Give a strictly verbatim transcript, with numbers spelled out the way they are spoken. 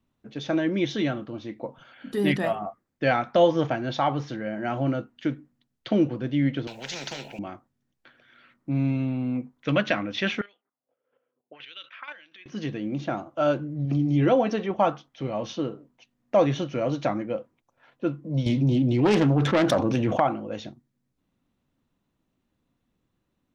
就相当于密室一样的东西过，对对对，那个对啊，刀子反正杀不死人，然后呢就痛苦的地狱就是无尽痛苦嘛。嗯，怎么讲呢？其实我觉得他人对自己的影响，呃，你你认为这句话主要是到底是主要是讲那个，就你你你为什么会突然找到这句话呢？我在想。